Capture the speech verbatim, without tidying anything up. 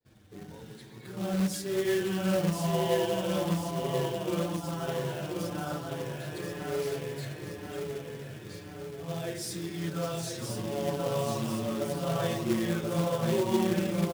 Consider all I see the stars, I hear the